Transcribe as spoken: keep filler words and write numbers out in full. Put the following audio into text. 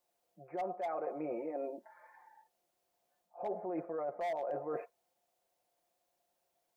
jumped out at me, and hopefully for us all, as we're